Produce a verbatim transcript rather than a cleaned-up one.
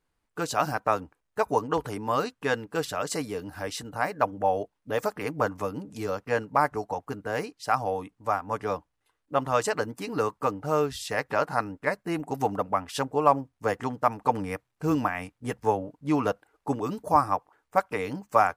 cơ sở hạ tầng, các quận đô thị mới trên cơ sở xây dựng hệ sinh thái đồng bộ để phát triển bền vững dựa trên ba trụ cột kinh tế, xã hội và môi trường. Đồng thời xác định chiến lược Cần Thơ sẽ trở thành trái tim của vùng đồng bằng sông Cửu Long về trung tâm công nghiệp, thương mại, dịch vụ, du lịch, cung ứng khoa học, phát triển và